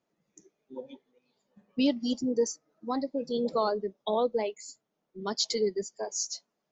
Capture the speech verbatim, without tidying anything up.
We've beaten this wonderful team called the All Blacks, much to their disgust.